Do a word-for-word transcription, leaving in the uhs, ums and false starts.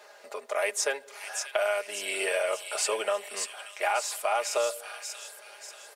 und dreizehn äh, die äh, sogenannten Glasfaser